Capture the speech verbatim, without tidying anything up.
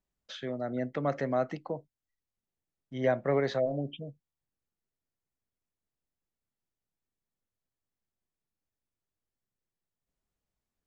racionamiento matemático y han progresado mucho.